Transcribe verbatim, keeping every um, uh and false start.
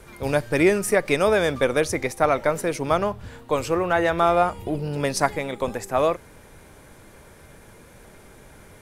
Una experiencia que no deben perderse y que está al alcance de su mano con solo una llamada, un mensaje en el contestador.